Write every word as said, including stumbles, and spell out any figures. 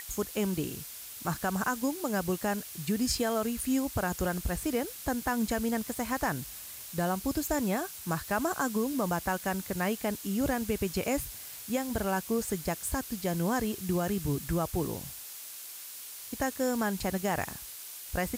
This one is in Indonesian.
Mahfud M D. Mahkamah Agung mengabulkan judicial review peraturan Presiden tentang jaminan kesehatan. Dalam putusannya, Mahkamah Agung membatalkan kenaikan iuran B P J S yang berlaku sejak satu Januari dua ribu dua puluh. Kita ke mancanegara. Presiden